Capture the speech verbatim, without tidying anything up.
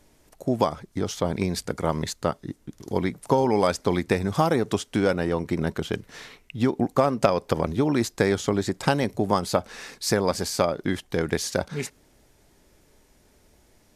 kuva jossain Instagramista. Oli, koululaiset oli tehnyt harjoitustyönä jonkinnäköisen ju, kantaottavan julisteen, jossa oli sitten hänen kuvansa sellaisessa yhteydessä. Mist?